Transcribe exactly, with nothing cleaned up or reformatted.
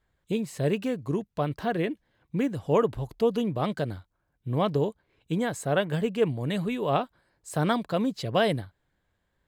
ᱤᱧ ᱥᱟᱹᱨᱤᱜᱮ ᱜᱨᱩᱯ ᱯᱟᱱᱛᱷᱟ ᱨᱮᱱ ᱢᱤᱫ ᱦᱚᱲ ᱵᱷᱚᱠᱛᱚ ᱫᱚᱧ ᱵᱟᱝ ᱠᱟᱱᱟ ᱾ ᱱᱚᱶᱟ ᱫᱚ ᱤᱧᱟᱹᱜ ᱥᱟᱨᱟ ᱜᱷᱩᱲᱤ ᱜᱮ ᱢᱚᱱᱮ ᱦᱩᱭᱩᱜᱼᱟ ᱥᱟᱱᱟᱢ ᱠᱟᱹᱢᱤ ᱪᱟᱵᱟᱭᱮᱱᱟ ᱾